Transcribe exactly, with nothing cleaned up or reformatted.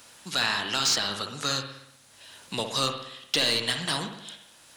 và lo sợ vẩn vơ. Một hôm trời nắng nóng,